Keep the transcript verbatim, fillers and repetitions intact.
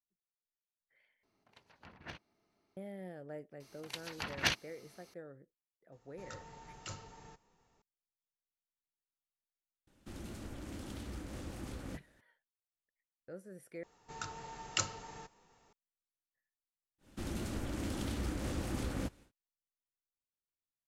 Yeah, like like those zombies are they're it's like they're aware. Those are the scary.